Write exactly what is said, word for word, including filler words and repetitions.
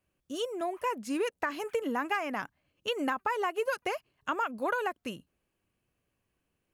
ᱤᱧ ᱱᱚᱝᱠᱟ ᱡᱤᱣᱮᱫ ᱛᱟᱦᱮᱱ ᱛᱮᱧ ᱞᱟᱸᱜᱟ ᱮᱱᱟ ! ᱤᱧ ᱱᱟᱯᱟᱭ ᱞᱟᱹᱜᱤᱫᱚᱜ ᱛᱮ ᱟᱢᱟᱜ ᱜᱚᱲᱚ ᱞᱟᱹᱠᱛᱤ !